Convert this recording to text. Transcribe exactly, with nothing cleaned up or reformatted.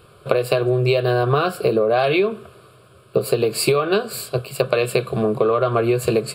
Aparece algún día nada más, el horario, lo seleccionas, aquí se aparece como en color amarillo seleccionado.